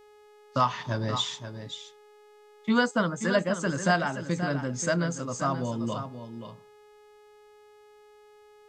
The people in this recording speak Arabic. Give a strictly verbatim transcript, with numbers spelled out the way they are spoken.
صح يا باشا صح يا باشا. في بس انا بسألك اسئله سهله على فكره، انت بتسالني اسئله صعبه والله.